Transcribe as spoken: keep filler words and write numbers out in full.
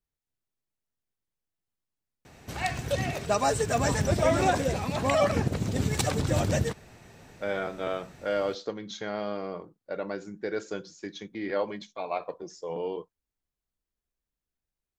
É, né? É, eu acho que também tinha. Era mais interessante, você tinha que realmente falar com a pessoa.